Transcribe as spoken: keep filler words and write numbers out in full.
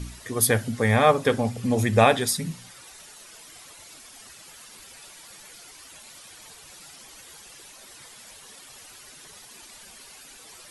que você acompanhava? Tem alguma novidade assim?